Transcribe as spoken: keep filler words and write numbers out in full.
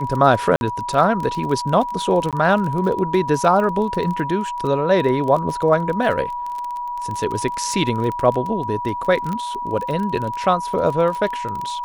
to my friend at the time that he was not the sort of man whom it would be desirable to introduce to the lady one was going to marry, since it was exceedingly probable that the acquaintance would end in a transfer of her affections.